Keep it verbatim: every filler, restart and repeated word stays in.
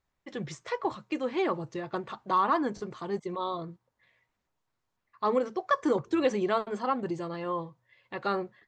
좀 비슷할 것 같기도 해요. 맞죠? 약간 다 나라는 좀 다르지만 아무래도 똑같은 업종에서 일하는 사람들이잖아요. 약간